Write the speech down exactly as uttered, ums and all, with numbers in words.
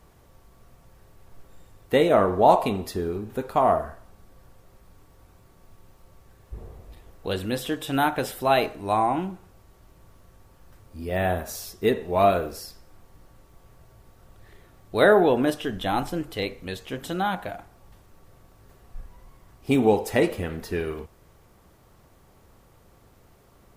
They are walking to the car. Was Mister Tanaka's flight long? Yes, it was. Where will Mister Johnson take Mister Tanaka? He will take him to